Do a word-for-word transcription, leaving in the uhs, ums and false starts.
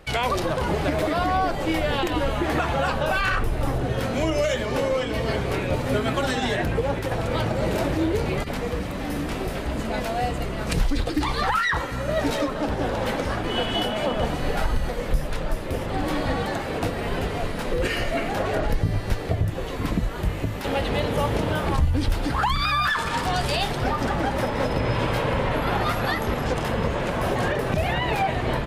Muy bueno, muy bueno. Lo mejor del día.